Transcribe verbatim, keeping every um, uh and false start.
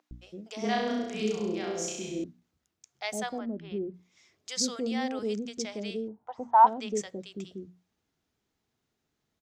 में गहरा मतभेद हो गया उसी दिन। ऐसा मतभेद जो सोनिया रोहित के चेहरे पर साफ देख सकती थी।